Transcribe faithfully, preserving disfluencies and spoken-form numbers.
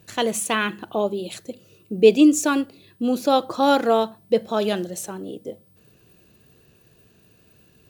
خل صحن آویخت. بدین سان موسی کار را به پایان رسانید.